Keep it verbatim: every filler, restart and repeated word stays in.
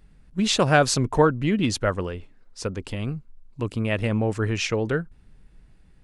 "We shall have some court beauties, Beverly," said the king, looking at him over his shoulder.